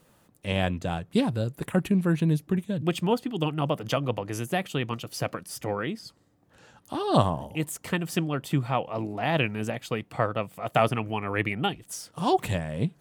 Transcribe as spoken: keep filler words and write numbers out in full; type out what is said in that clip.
And uh, yeah, the, the cartoon version is pretty good. Which most people don't know about The Jungle Book is it's actually a bunch of separate stories. Oh. It's kind of similar to how Aladdin is actually part of A Thousand and One Arabian Nights. Okay.